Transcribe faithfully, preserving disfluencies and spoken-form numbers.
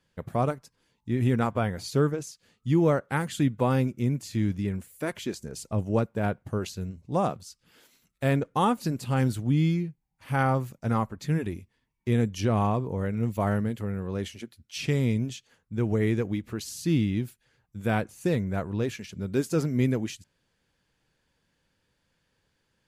a product. You're not buying a service. You are actually buying into the infectiousness of what that person loves. And oftentimes we have an opportunity in a job or in an environment or in a relationship to change the way that we perceive that thing, that relationship. Now, this doesn't mean that we should